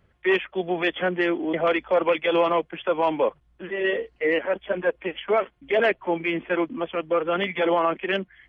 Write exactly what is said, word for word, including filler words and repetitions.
پیش کوبو و چند هاری کار بال گلوانا و پشت وان با هر چند پیشوار گلک کمبین سر و مسعود بارزانی گلوانا کردن